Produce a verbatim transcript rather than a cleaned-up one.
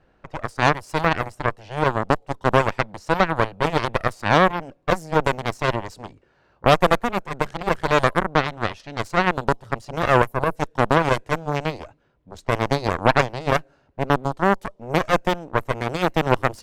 أسعار السلع الاستراتيجية وضبط قضايا حجب السلع والبيع بأسعار أزيد من السعر الرسمي. وتمكنت الداخلية خلال أربع وعشرين ساعة من ضبط خمسمائة وثلاث قضايا تموينية مستندية وعينية بمضبوطات مائة وثمانية وخمسين